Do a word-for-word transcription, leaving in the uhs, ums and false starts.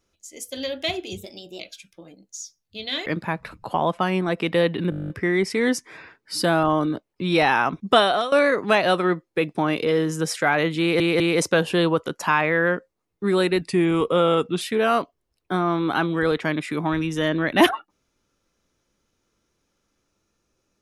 It's, it's the little babies that need the extra points, you know? Impact qualifying like it did in the previous years. So, yeah. But other my other big point is the strategy, especially with the tire related to uh, the shootout. Um, I'm really trying to shoehorn these in right now.